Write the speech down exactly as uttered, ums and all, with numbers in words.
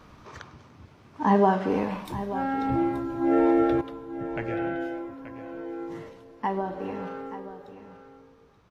I love you. I love you. Again. Again. I love you.